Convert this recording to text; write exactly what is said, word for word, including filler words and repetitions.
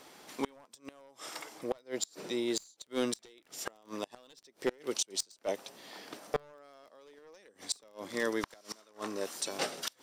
We want to know whether these taboons date from the Hellenistic period, which we suspect, or uh, earlier or later. So here we've got another one that uh,